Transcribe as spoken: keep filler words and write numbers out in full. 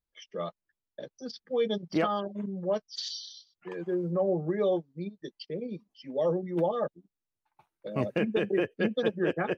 extra. At this point in time, yep. what's there's no real need to change. You are who you are. Uh, even, if, even if you're not